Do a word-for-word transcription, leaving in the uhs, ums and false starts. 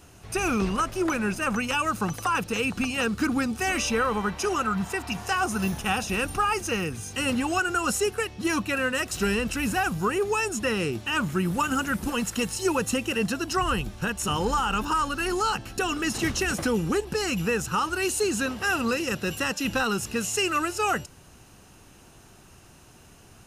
Two lucky winners every hour from five to eight p m could win their share of over two hundred fifty thousand dollars in cash and prizes. And you want to know a secret? You can earn extra entries every Wednesday. Every one hundred points gets you a ticket into the drawing. That's a lot of holiday luck. Don't miss your chance to win big this holiday season, only at the Tachi Palace Casino Resort.